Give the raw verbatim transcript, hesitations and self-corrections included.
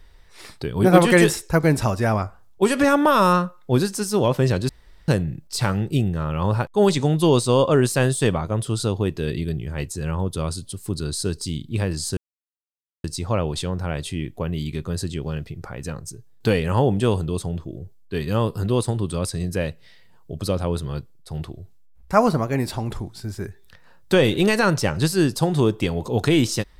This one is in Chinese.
对，我那他会跟你他会跟你吵架吗？我就被他骂啊！我就这次我要分享就是很强硬啊，然后他跟我一起工作的时候，二十三岁吧，刚出社会的一个女孩子，然后主要是负责设计，一开始设计，后来我希望她来去管理一个跟设计有关的品牌这样子。对，然后我们就有很多冲突，对，然后很多冲突主要呈现在我不知道她为什么要冲突，她为什么要跟你冲突？是不是？对，应该这样讲，就是冲突的点我，我可以想